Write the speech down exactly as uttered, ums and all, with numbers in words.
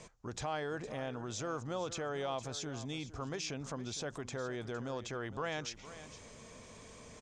Retired and reserve military officers need permission from the Secretary of their military branch